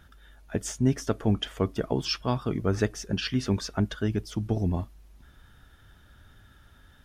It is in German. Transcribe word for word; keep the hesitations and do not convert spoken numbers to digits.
Als nächster Punkt folgt die Aussprache über sechs Entschließungsanträge zu Burma.